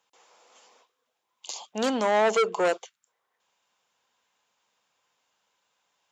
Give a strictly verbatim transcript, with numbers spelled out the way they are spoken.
не новый год